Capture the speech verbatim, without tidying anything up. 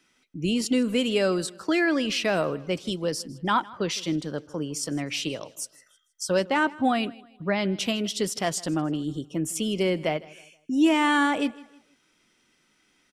These new videos clearly showed that he was not pushed into the police and their shields. So at that point, Ren changed his testimony. He conceded that, yeah, it